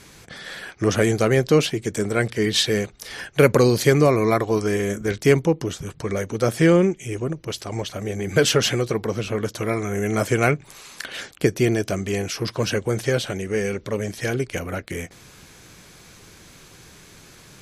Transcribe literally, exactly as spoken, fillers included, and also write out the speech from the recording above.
los ayuntamientos y que tendrán que irse reproduciendo a lo largo de, del tiempo, pues después la Diputación y bueno, pues estamos también inmersos en otro proceso electoral a nivel nacional que tiene también sus consecuencias a nivel provincial y que habrá que